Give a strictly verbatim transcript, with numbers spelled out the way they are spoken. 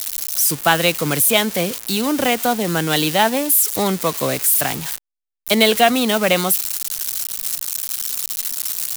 su padre comerciante y un reto de manualidades un poco extraño. En el camino veremos